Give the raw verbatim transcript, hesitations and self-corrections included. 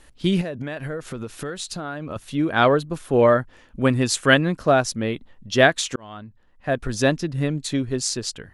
He had met her for the first time a few hours before, when his friend and classmate, Jack Strawn, had presented him to his sister.